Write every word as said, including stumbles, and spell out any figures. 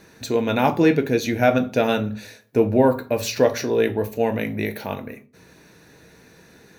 to a monopoly because you haven't done the work of structurally reforming the economy.